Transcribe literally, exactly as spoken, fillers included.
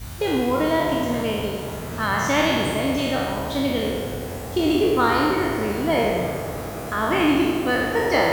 Modular kitchen വേണ്ടി ആശാരി design ചെയ്ത ഓപ്ഷനുകളിൽ എനിക്ക് ഭയങ്കര ത്രില്ലായിരുന്നു. അവ എനിക്ക് പെർഫെക്റ്റ് ആയി.